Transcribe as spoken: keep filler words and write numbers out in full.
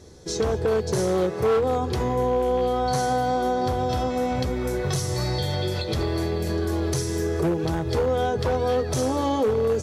cho cơ chờ của mùa kuma tua